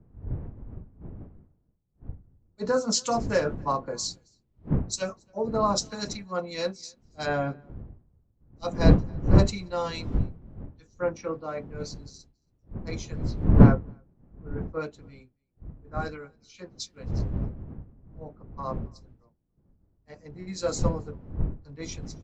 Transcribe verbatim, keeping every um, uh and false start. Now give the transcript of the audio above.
It doesn't stop there, Marcus. So over the last thirty-one years, uh, I've had thirty-nine differential diagnosis patients who have referred to me with either shin splints or compartment syndrome. And, and these are some of the conditions